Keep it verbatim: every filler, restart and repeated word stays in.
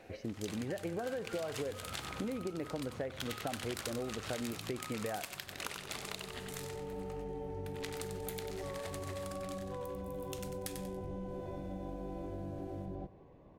Listen to them. He's one of those guys where, you know, you get in a conversation with some people and all of a sudden you're speaking about